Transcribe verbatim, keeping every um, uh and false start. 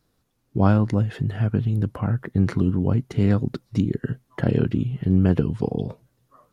Wildlife inhabiting the park include white-tailed deer, coyote, and meadow vole.